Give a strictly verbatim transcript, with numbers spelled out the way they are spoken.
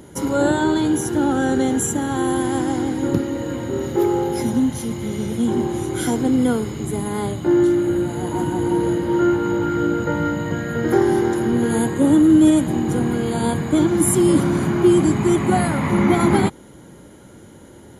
Swirling storm inside, couldn't keep it in, heaven knows I tried. Don't let them in, don't let them see, be the good girl,